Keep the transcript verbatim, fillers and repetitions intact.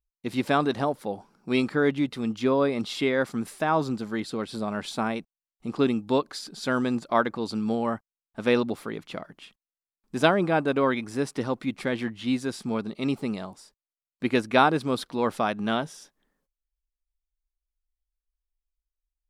If you found it helpful, we encourage you to enjoy and share from thousands of resources on our site, including books, sermons, articles, and more, available free of charge. Desiring God dot org exists to help you treasure Jesus more than anything else, because God is most glorified in us,